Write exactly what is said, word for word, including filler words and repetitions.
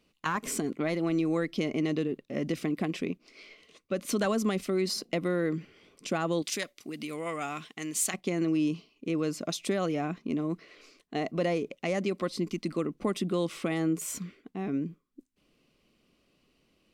accent, right? When you work in, in a, a different country. But so that was my first ever travel trip with the Aurora. And second, we it was Australia, you know. Uh, but I, I had the opportunity to go to Portugal, France, um,